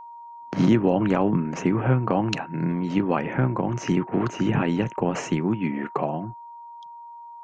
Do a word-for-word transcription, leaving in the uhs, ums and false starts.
以往有唔少香港人誤以為香港自古只係一個小漁港